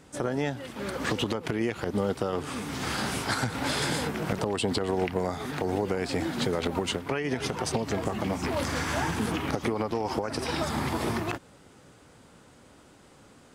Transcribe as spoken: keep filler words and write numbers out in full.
В стране, чтобы туда переехать, но это, это очень тяжело было. Полгода эти, чи даже больше. Проедемся, посмотрим, как оно, как его надолго хватит.